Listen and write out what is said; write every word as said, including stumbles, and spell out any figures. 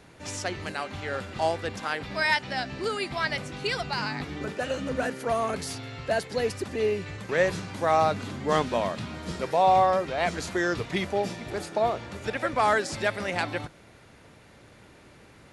Excitement out here all the time. We're at the Blue Iguana Tequila Bar. We're better than the Red Frogs. Best place to be. Red Frog Rum Bar. The bar, the atmosphere, the people, it's fun. The different bars definitely have different